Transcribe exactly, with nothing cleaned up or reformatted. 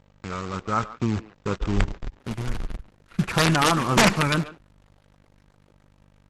Ja, was sagst du dazu? Keine Ahnung, also transparent.